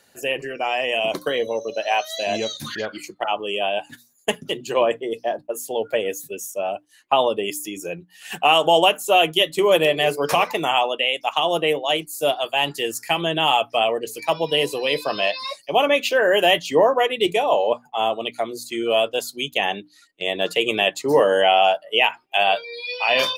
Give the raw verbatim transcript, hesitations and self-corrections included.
As Andrew and I uh, crave over the apps that yep, yep. you should probably uh, enjoy at a slow pace this uh, holiday season. Uh, well, let's uh, get to it. And as we're talking the holiday, the Holiday Lights uh, event is coming up. Uh, we're just a couple days away from it. I want to make sure that you're ready to go uh, when it comes to uh, this weekend and uh, taking that tour. Uh, yeah, uh, I